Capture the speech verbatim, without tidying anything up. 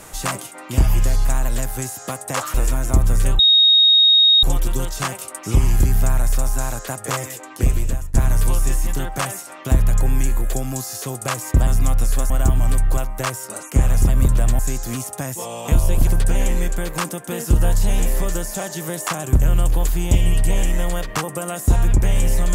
cheque. Minha vida é cara, leva esse patético. Das mais altas eu conto do check. Louis Vivara, só Zara tá back. Baby das caras, você se tropeça. Flerta comigo como se soubesse. Vai as notas, sua moral, mano, quatro dez. Quero essa me dá mão feito em espécie. Eu sei que tu bem, me pergunta o peso da chain. Foda-se o adversário, eu não confio em ninguém. Não é boba, ela sabe bem. Só